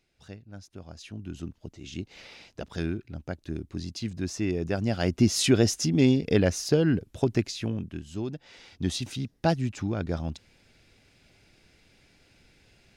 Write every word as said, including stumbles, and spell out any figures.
après l'instauration de zones protégées. D'après eux, l'impact positif de ces dernières a été surestimé et la seule protection de zones ne suffit pas du tout à garantir